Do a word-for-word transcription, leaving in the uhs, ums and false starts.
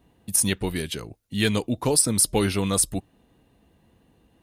Nic nie powiedział, jeno ukosem spojrzał na spół.